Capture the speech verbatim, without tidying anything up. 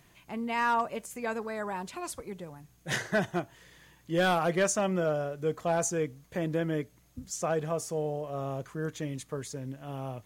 and now it's the other way around. Tell us what you're doing. Yeah, I guess I'm the, the classic pandemic side hustle uh, career change person. Uh,